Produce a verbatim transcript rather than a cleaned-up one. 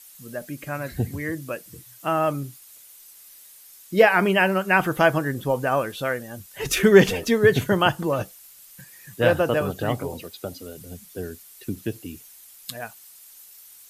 Would that be kind of weird? But um, yeah, I mean, I don't know. Not for five hundred twelve dollars. Sorry, man. too rich, too rich for my blood. Yeah, I thought, I thought that was pretty cool. Ones were expensive. I think they're two fifty. Yeah.